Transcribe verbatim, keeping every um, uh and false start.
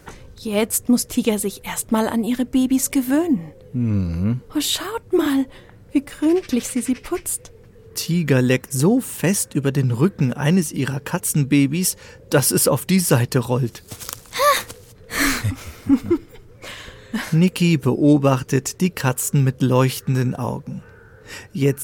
Jetzt muss Tiger sich erstmal an ihre Babys gewöhnen. Mhm. Oh, schaut mal, wie gründlich sie sie putzt. Tiger leckt so fest über den Rücken eines ihrer Katzenbabys, dass es auf die Seite rollt. Niki beobachtet die Katzen mit leuchtenden Augen. Jetzt